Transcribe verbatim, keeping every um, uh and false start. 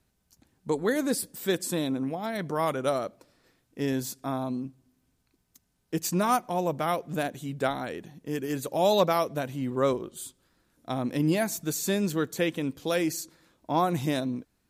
But where this fits in and why I brought it up is um, it's not all about that he died. It is all about that he rose. Um, and yes, the sins were taking place on him.